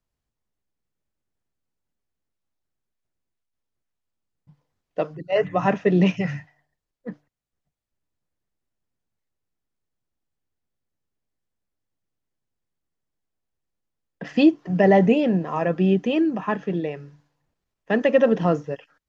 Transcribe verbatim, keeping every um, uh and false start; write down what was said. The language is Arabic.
طب بلاد بحرف اللام. في بلدين عربيتين بحرف اللام، فانت كده بتهزر.